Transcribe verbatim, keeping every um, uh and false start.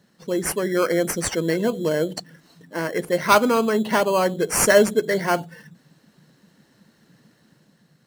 place where your ancestor may have lived. Uh, if they have an online catalog that says that they have